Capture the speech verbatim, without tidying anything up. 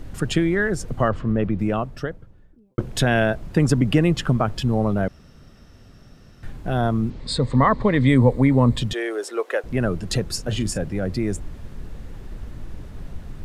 for two years, apart from maybe the odd trip. But uh, things are beginning to come back to normal now. Um, so from our point of view, what we want to do is look at, you know, the tips, as you said, the ideas.